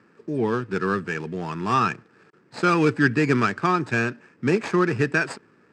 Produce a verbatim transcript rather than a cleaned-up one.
or that are available online. So if you're digging my content, make sure to hit that